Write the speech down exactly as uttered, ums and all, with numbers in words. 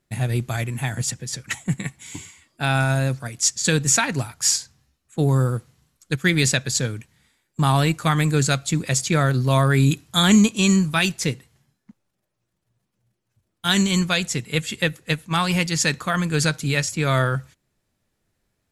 have a Biden-Harris episode. uh, right. So the side locks for the previous episode. Molly, Carmen goes up to S T R Laurie uninvited. Uninvited. If, she, if if Molly had just said Carmen goes up to S T R